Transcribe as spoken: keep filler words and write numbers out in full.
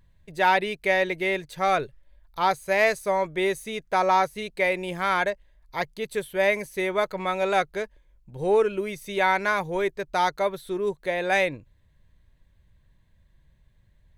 जारी कयल गेल छल आ सए सँ बेसी तलाशी कयनिहार आ किछु स्वयंसेवक मङ्गलक भोर लुइसियाना होइत ताकब सुरुह कयलनि।